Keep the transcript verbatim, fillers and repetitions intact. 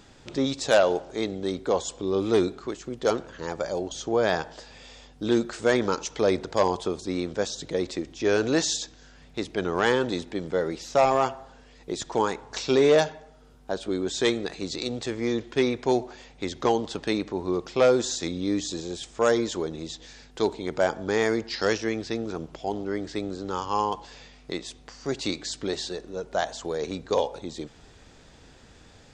detail in the Gospel of Luke which we don't have elsewhere. Luke very much played the part of the investigative journalist. He's been around, he's been very thorough. It's quite clear, as we were seeing, that he's interviewed people, he's gone to people who are close. He uses this phrase when he's talking about Mary, treasuring things and pondering things in her heart. It's pretty explicit that that's where he got his information.